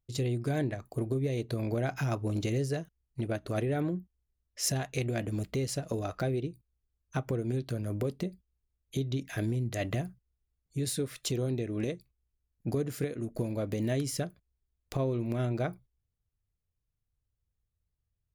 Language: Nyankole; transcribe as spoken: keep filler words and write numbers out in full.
ekiro Uganda kuruga obu yayetongora aha Bongereza nibatwariramu Sir Edward Mutesa owa kabiri, Apollo Milton Obote, Idi Amin Dada, Yusuf Kironde Rule, Godfrey Lukongwa Benaisa, Paul Mwanga,